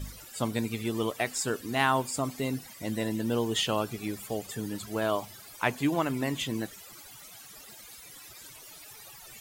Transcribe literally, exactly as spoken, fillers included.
So I'm going to give you a little excerpt now of something, and then in the middle of the show I'll give you a full tune as well. I do want to mention that